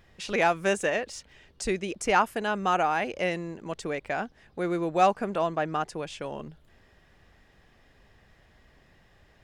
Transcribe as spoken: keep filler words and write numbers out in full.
Actually, our visit to the Te Awhina Marae in Motueka, where we were welcomed on by Matua Sean.